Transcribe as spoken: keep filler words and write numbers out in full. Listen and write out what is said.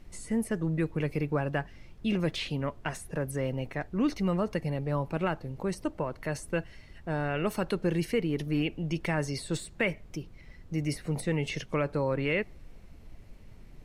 Senza dubbio quella che riguarda il vaccino AstraZeneca. L'ultima volta che ne abbiamo parlato in questo podcast eh, l'ho fatto per riferirvi di casi sospetti di disfunzioni circolatorie